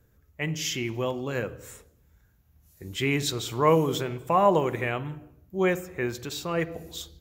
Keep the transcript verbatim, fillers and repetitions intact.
and she will live." And Jesus rose and followed him with his disciples.